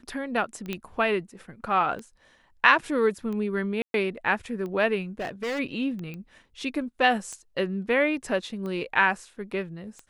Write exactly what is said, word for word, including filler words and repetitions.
turned out to be quite a different cause. Afterwards, when we were married, after the wedding, that very evening, she confessed and very touchingly asked forgiveness.